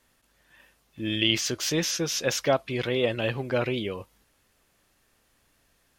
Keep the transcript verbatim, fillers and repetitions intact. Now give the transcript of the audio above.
Li sukcesis eskapi reen al Hungario.